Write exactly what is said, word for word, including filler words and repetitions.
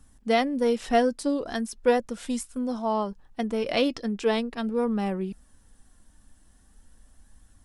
Then they fell to and spread the feast in the hall, and they ate and drank and were merry.